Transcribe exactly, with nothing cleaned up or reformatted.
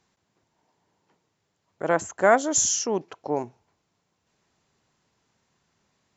расскажешь шутку